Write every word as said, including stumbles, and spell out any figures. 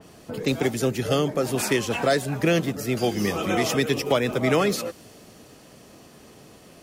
que tem previsão de rampas, ou seja, traz um grande desenvolvimento. O investimento é de quarenta milhões.